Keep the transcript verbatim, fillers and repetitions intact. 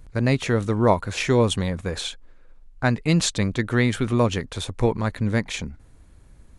The nature of the rock assures me of this, and instinct agrees with logic to support my conviction.